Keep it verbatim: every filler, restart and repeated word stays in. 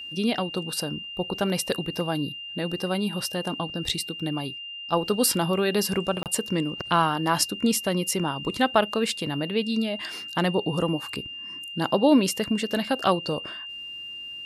Jedině autobusem, pokud tam nejste ubytovaní. Neubytovaní hosté tam autem přístup nemají. Autobus nahoru jede zhruba dvacet minut a nástupní stanici má buď na parkovišti na Medvědíně, anebo u Hromovky. Na obou místech můžete nechat auto.